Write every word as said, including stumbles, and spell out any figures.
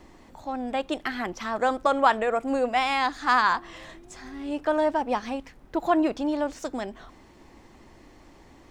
คนได้กินอาหารเช้าเริ่มต้นวันด้วยรสมือแม่ค่ะใช่ก็เลยแบบอยากให้ทุกคนอยู่ที่นี่แล้วรู้สึกเหมือน